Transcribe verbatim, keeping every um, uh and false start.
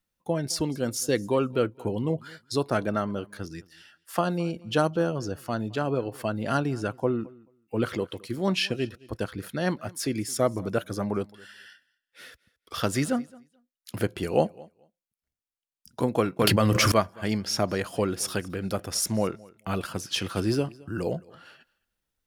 כהן, סונגרן, סק, גולדברג, קורנו, זאת ההגנה המרכזית. פאני ג'אבר זה פאני ג'אבר או פאני אלי, זה הכל הולך לאותו כיוון, שריד פותח לפניהם, אצילי סבא, בדרך כלל זה אמור להיות חזיזה ופירו. קודם כל קיבלנו תשובה, האם סבא יכול לשחק בעמדת השמאל של חזיזה? לא.